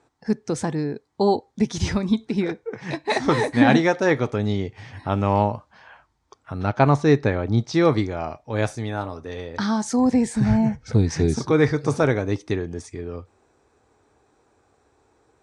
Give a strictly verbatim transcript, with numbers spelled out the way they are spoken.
フットサルをできるようにっていう。そうですね。ありがたいことに、あの、中野生態は日曜日がお休みなので。ああ、そうですね。そうです、そうです。そこでフットサルができてるんですけど。